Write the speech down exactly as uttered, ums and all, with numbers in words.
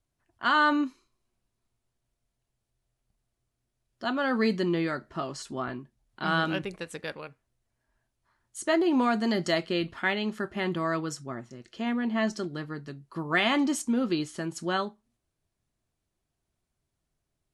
Um, I'm going to read the New York Post one. Um, I think that's a good one. Spending more than a decade pining for Pandora was worth it. Cameron has delivered the grandest movies since, well,